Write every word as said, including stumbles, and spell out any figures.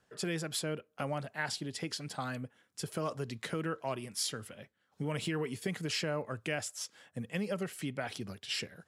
For today's episode, I want to ask you to take some time to fill out the Decoder Audience Survey. We want to hear what you think of the show, our guests, and any other feedback you'd like to share.